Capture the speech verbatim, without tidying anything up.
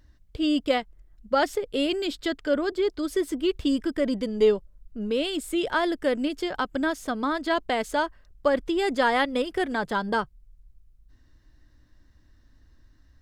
ठीक ऐ, बस्स एह् निश्चत करो जे तुस इसगी ठीक करी दिंदे ओ। में इस्सी हल करने च अपना समां जां पैसा परतियै जाया नेईं करना चांह्दा।